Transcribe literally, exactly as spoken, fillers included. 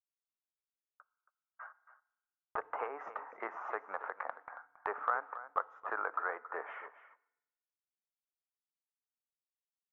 The taste is significant, different but still a great dish.